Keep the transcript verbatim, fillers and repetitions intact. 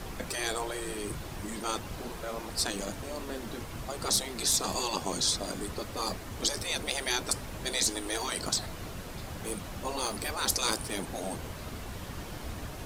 Oikein oli hyvät tunnelmat. Sen jälkeen on menty aika synkissä alhoissa. Eli tota, jos et tiedä mihin minä tästä menisin, niin minä oikaisen. Niin ollaan keväästä lähtien puhunut